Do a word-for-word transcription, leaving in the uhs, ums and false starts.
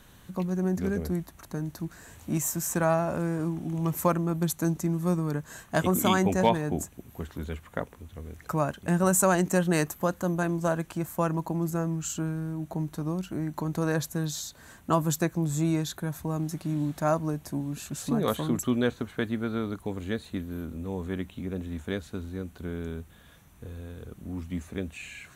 É completamente Exatamente. gratuito, portanto, isso será uh, uma forma bastante inovadora. Em relação e, e à internet... Com, com as televisões por cabo, naturalmente. Claro. Em relação à internet, pode também mudar aqui a forma como usamos uh, o computador, e com todas estas novas tecnologias que já falámos aqui, o tablet, os, os Sim, eu acho que sobretudo nesta perspectiva da, da convergência e de não haver aqui grandes diferenças entre uh, os diferentes